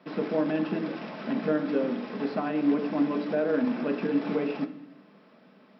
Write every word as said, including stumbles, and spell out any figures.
aforementioned in terms of deciding which one looks better and let your intuition